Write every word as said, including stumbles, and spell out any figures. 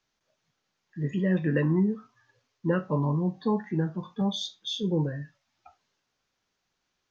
Le village de La Mure n'a pendant longtemps qu'une importance secondaire.